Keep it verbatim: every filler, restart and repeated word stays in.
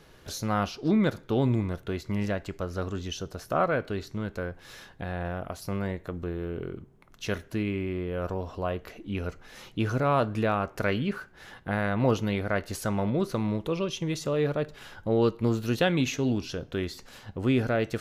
персонаж умер, то он умер, то есть нельзя типа загрузить что-то старое, то есть, ну, это э, основные как бы черты роглайк игр. Игра для троих, э, можно играть и самому, самому тоже очень весело играть, вот, но с друзьями еще лучше, то есть вы играете в